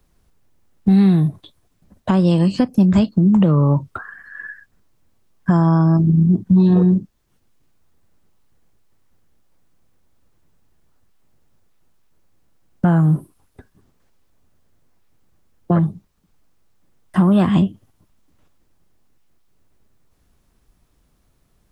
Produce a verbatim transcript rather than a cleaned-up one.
Ừ, ba về cái khích em thấy cũng được. Ờ, ừ, vâng, vâng, thấu vậy.